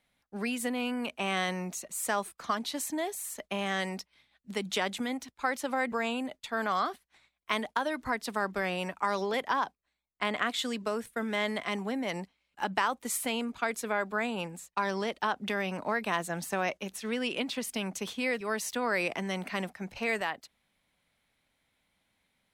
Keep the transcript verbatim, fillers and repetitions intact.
reasoning and self-consciousness and the judgment parts of our brain turn off, and other parts of our brain are lit up. And actually, both for men and women, about the same parts of our brains are lit up during orgasm. So it's really interesting to hear your story and then kind of compare that.